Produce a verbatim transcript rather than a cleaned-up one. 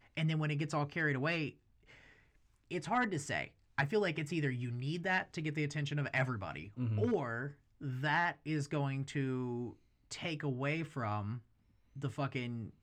And then when it gets all carried away, it's hard to say. I feel like it's either you need that to get the attention of everybody, mm-hmm. or that is going to take away from the fucking